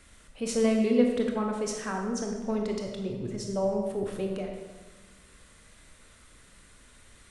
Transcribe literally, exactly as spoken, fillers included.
He slowly lifted one of his hands and pointed at me with his long forefinger.